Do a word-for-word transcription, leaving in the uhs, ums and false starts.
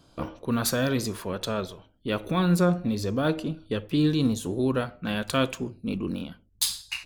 Kuna sayari zifuatazo. Ya kwanza ni Zebaki, ya pili ni Zuhura na ya tatu ni Dunia.